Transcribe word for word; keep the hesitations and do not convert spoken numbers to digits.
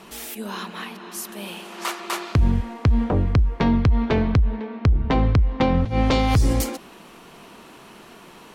You are my space.